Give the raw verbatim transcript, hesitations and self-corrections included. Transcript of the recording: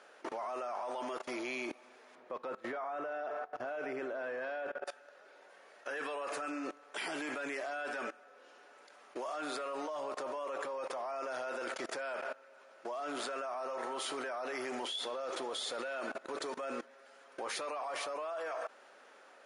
وعلى عظمته، فقد جعل هذه الآيات عبرة لبني آدم، وأنزل الله تبارك وتعالى هذا الكتاب، وأنزل على الرسل عليهم الصلاة والسلام كتبا وشرع شرائع